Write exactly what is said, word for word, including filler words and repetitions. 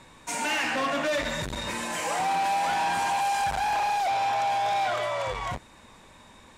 Mac on the bass.